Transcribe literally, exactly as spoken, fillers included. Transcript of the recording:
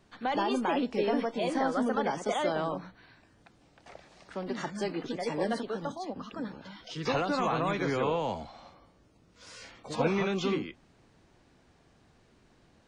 많은 말이 대강 같은 이상한 소문도 났었어요. 그런데 갑자기 이렇게 잘난 척하는 거지. 잘난 척 아니고요. 정리는 좀